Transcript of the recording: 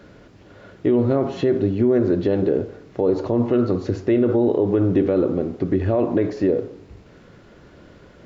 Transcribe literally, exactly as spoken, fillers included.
It will help shape the U N's agenda for its Conference on Sustainable Urban Development to be held next year.